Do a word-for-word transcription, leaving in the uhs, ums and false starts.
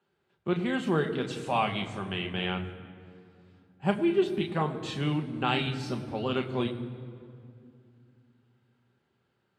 But here's where it gets foggy for me, man. Have we just become too nice and politically